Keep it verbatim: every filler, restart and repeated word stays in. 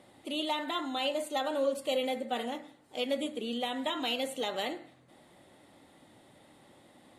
three lambda minus eleven whole square என்னது பாருங்க என்னது three lambda minus eleven